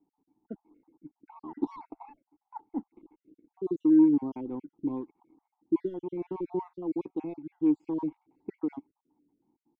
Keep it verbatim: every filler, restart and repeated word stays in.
That's the reason why I don't smoke. You guys want to know more about what the heck you just saw? Stick around.